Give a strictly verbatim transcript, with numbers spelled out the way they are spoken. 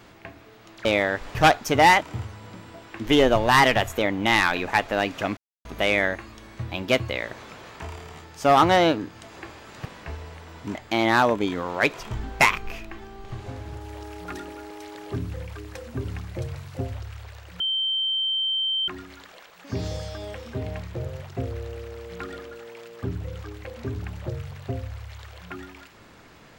there. Cut to that via the ladder that's there now. You had to like jump there and get there. So I'm gonna, and I will be right back.